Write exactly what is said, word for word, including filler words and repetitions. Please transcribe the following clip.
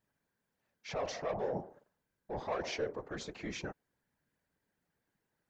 shall trouble, or hardship, or persecution,